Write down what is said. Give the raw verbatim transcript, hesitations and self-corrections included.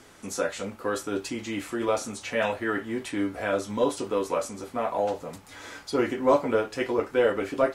section. Of course, the T G Free Lessons channel here at YouTube has most of those lessons, if not all of them. So you're welcome to take a look there. But if you'd like